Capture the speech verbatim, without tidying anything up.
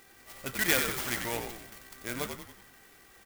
That two D S looks pretty cool. It looks